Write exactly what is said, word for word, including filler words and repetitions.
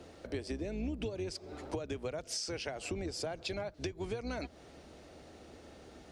P S D nu doresc cu adevărat să-și asume sarcina de guvernant.